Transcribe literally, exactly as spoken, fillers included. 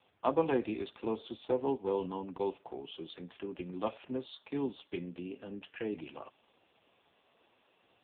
Abalady is close to several well-known golf courses, including Luffness, Kilsbindy and Craigielough.